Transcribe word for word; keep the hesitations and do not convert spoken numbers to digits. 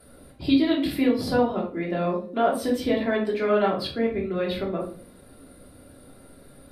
He didn't feel so hungry, though, not since he had heard the drawn-out scraping noise from a